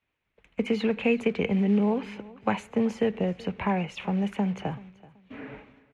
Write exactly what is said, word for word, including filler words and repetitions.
It is located in the north-western suburbs of Paris from the center.